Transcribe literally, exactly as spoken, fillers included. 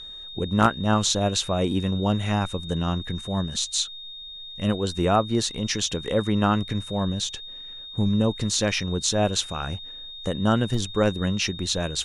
would not now satisfy even one half of the nonconformists, and it was the obvious interest of every nonconformist, whom no concession would satisfy, that none of his brethren should be satisfied.